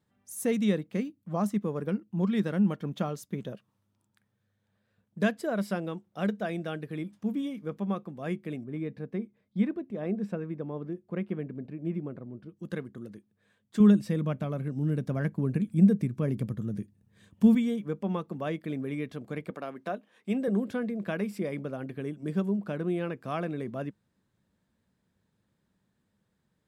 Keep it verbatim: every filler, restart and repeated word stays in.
செய்தி அறிக்கை வாசிப்பவர்கள் முரளிதரன் மற்றும் சார்ல்ஸ் பீட்டர். டச்சு அரசாங்கம் அடுத்த ஐந்தாண்டுகளில் புவியை வெப்பமாக்கும் வாயுக்களின் வெளியேற்றத்தை இருபத்தி ஐந்து சதவீதமாவது குறைக்க வேண்டும் என்று நீதிமன்றம் ஒன்று உத்தரவிட்டுள்ளது. சூழல் செயல்பாட்டாளர்கள் முன்னெடுத்த வழக்கு ஒன்றில் இந்த தீர்ப்பு அளிக்கப்பட்டுள்ளது. புவியை வெப்பமாக்கும் வாயுக்களின் வெளியேற்றம் குறைக்கப்படாவிட்டால் இந்த நூற்றாண்டின் கடைசி ஐம்பது ஆண்டுகளில் மிகவும் கடுமையான காலநிலை பாதிப்பு